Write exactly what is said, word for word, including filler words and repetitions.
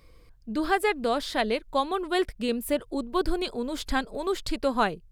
দুহাজার দশ সালের কমনওয়েলথ গেমসের উদ্বোধনী অনুষ্ঠান অনুষ্ঠিত হয়।